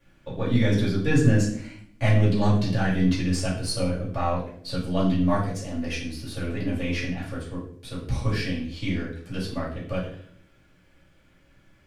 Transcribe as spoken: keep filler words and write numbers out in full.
what you guys do as a business, and would love to dive into this episode about sort of London Market's ambitions, the sort of innovation efforts we're sort of pushing here for this market. But